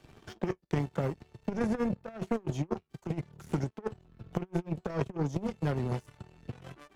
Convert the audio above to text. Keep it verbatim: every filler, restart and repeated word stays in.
して展開。プレゼンター表示をクリックするとプレゼンター表示になります。